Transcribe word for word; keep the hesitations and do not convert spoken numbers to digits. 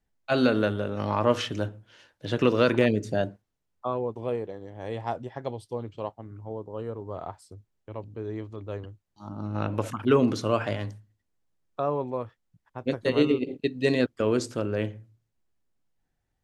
لا لا لا لا، انا ما اعرفش ده. ده شكله اتغير جامد فعلا. اه هو اتغير يعني، هي ح- دي حاجة بسطاني بصراحة ان هو اتغير وبقى احسن. يا رب يفضل دايما. آه بفرح لهم بصراحة يعني. اه والله. حتى انت ايه، كمان. إيه الدنيا اتجوزت ولا ايه؟